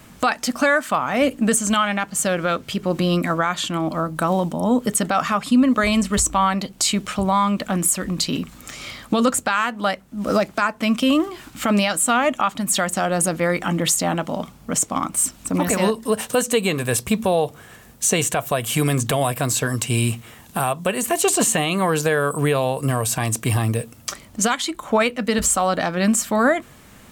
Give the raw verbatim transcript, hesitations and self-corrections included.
But to clarify, this is not an episode about people being irrational or gullible. It's about how human brains respond to prolonged uncertainty. What looks bad, like, like bad thinking from the outside, often starts out as a very understandable response. So I'm okay, well, that. let's dig into this. People say stuff like humans don't like uncertainty. Uh, but is that just a saying, or is there real neuroscience behind it? There's actually quite a bit of solid evidence for it.